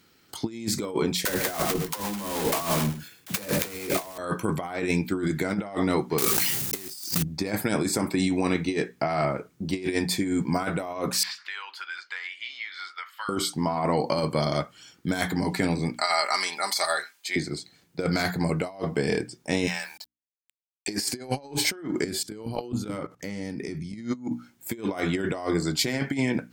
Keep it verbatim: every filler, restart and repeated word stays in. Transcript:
please go and check out the promo um, that they are providing through the Gundog Notebook. It's definitely something you want to get uh, get into. My dog still to this day, he uses the first model of uh, Makimo kennels. And, uh, I mean, I'm sorry, Jesus, the Makimo dog beds. And it still holds true. It still holds up. And if you feel like your dog is a champion,